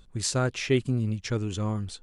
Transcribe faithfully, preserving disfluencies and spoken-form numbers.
We sat shaking in each other's arms.